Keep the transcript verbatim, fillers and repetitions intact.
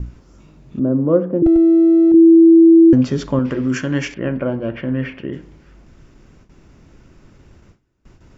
Members can see contribution history and transaction history.